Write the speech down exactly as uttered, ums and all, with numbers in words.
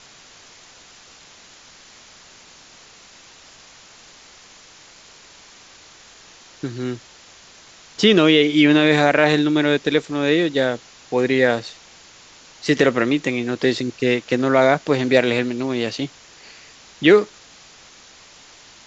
Ujú. Sí, ¿no? Y, y una vez agarras el número de teléfono de ellos, ya podrías, si te lo permiten y no te dicen que, que no lo hagas, pues enviarles el menú y así. Yo,